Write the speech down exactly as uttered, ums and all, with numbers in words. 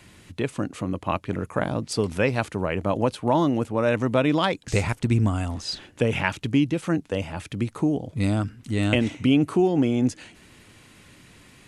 different from the popular crowd, so they have to write about what's wrong with what everybody likes. They have to be Miles. They have to be different. They have to be cool. Yeah, yeah. And being cool means